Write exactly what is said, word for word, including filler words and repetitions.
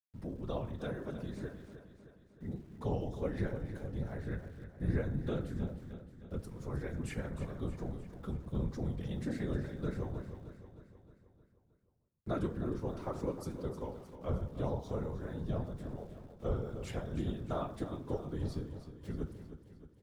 不无道理。但是问题是，狗和人肯定还是人的这种呃怎么说人权可能更重更更重一点，因为这是一个人的社会。那就比如说，他说自己的狗呃要和人一样的这种呃权利，那这个狗的一些这个